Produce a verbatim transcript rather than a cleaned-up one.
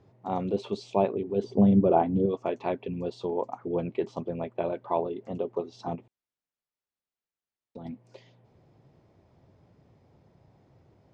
Um, this was slightly whistling, but I knew if I typed in whistle, I wouldn't get something like that. I'd probably end up with a sound of whistling.